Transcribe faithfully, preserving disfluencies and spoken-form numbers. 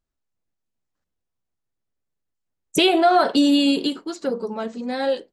Sí, no, y, y justo como al final.